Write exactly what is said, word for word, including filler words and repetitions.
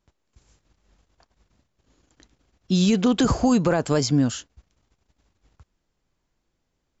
еду ты хуй брат возьмешь